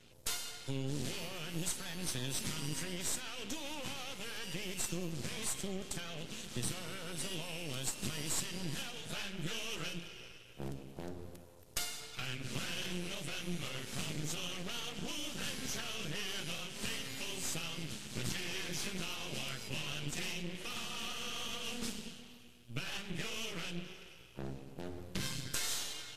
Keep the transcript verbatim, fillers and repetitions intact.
Who warns friends his country shall do other deeds to race to tell, deserves the lowest place in health and urine. And when November comes around, who then shall hear the fateful sound? The tears now are flaunting bound, Van Buren.